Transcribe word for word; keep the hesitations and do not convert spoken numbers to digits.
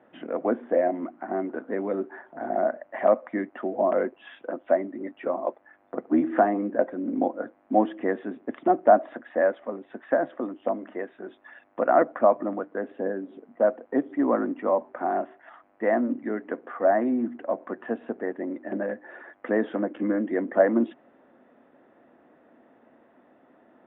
with them, and they will uh, help you towards uh, finding a job. But we find that in mo- most cases, it's not that successful. It's successful in some cases, but our problem with this is that if you are in JobPath, then you're deprived of participating in a place on a community employment